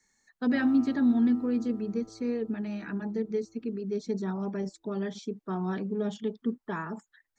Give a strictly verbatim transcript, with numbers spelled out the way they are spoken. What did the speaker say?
তবে আমি যেটা মনে করি যে বিদেশে মানে আমাদের দেশ থেকে বিদেশে যাওয়া বা স্কলারশিপ পাওয়া এগুলো আসলে একটু টাফ।